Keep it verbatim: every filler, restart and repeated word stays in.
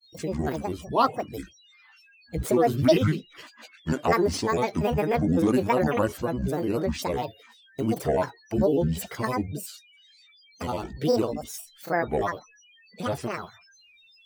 If you want to just walk with me. It's so much baby. And all of a sudden, the floating over my friends on the other side, and we caught bulls, cubs, uh, beagles for about half an hour.